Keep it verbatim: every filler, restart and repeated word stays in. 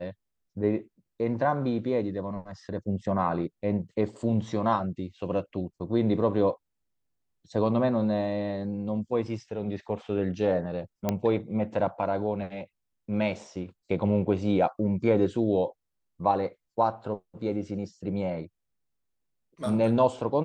devi, entrambi i piedi devono essere funzionali e, e funzionanti soprattutto, quindi proprio secondo me non, è, non può esistere un discorso del genere, non puoi mettere a paragone Messi, che comunque sia un piede suo vale quattro piedi sinistri miei. Ma... Nel nostro